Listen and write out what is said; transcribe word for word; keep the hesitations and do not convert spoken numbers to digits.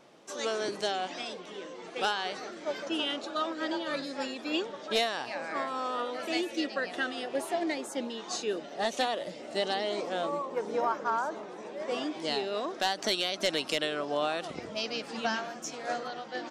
Melinda. Thank you. Bye. D'Angelo, honey, are you leaving? Yeah. Oh, thank you for coming. It was so nice to meet you. I thought that I um give you a hug. Thank yeah. you. Bad thing I didn't get an award. Maybe if you volunteer a little bit.